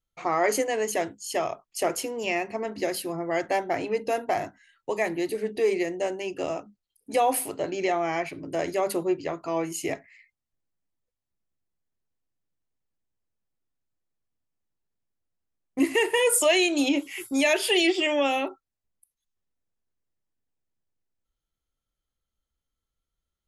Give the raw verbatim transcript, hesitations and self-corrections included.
孩儿，现在的小小小青年，他们比较喜欢玩单板，因为单板我感觉就是对人的那个腰腹的力量啊什么的要求会比较高一些。所以你你要试一试吗？